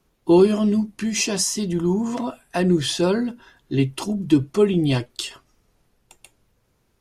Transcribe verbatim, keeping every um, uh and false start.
Aurions-nous pu chasser du Louvre, à nous seuls, les troupes de Polignac?